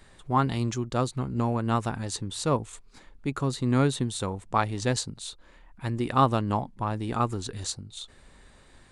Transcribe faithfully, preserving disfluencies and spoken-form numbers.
One angel does not know another as himself, because he knows himself by his essence, and the other not by the other's essence.